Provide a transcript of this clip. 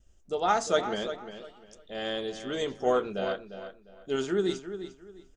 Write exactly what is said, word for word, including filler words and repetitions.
the last segment, and it's really important that there's really